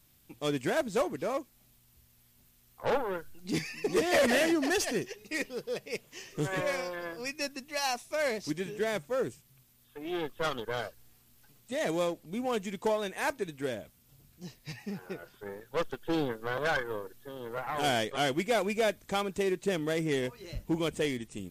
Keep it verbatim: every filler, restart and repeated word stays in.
Oh, the draft is over, dog. Over? Yeah, man, you missed it. We did the draft first. We did the draft first. So you didn't tell me that. Yeah, well, we wanted you to call in after the draft. I see. What's the teams, man? Y'all go the teams. All right, all right. We got we got commentator Tim right here. Oh, yeah. Who's gonna tell you the team?